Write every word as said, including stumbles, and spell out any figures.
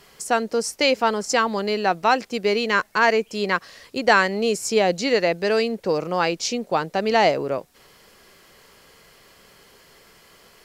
Santo Stefano, siamo nella Val Tiberina Aretina, i danni si aggirerebbero intorno ai cinquantamila euro.